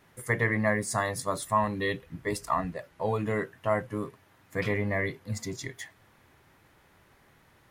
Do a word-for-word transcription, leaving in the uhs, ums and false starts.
Veterinary Science was founded based on the older Tartu Veterinary Institute.